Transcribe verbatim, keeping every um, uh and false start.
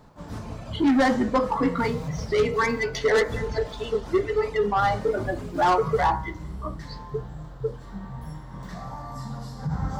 She read the book quickly, savoring the characters that came vividly to mind from the well-crafted books.